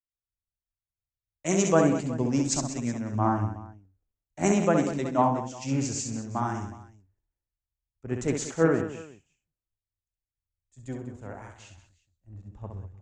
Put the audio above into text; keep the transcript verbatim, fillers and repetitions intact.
Anybody can believe something in their mind. Anybody can acknowledge Jesus in their mind. But it takes courage to do it with our action and in public.